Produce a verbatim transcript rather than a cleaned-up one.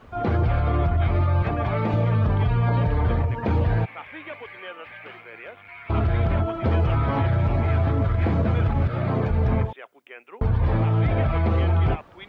Θα φύγει από την έδρα της περιφέρειας, θα φύγει από την έδρα του Κέντρου, θα φύγει από την Κέρκυρα που είναι